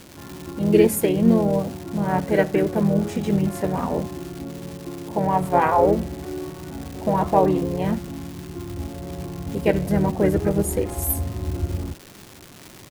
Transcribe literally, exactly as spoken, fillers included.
Ingressei no, na terapeuta multidimensional com a Val, com a Paulinha, e quero dizer uma coisa pra vocês.